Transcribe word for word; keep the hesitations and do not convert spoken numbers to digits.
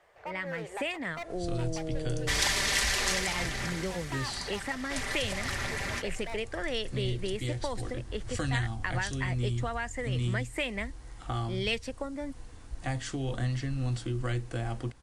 la maicena o, so o el almidón. Esa maicena, el secreto de, de, de ese postre es que está now, a, a, hecho a base de need, maicena, um, leche condensada. Actual engine once we write the application.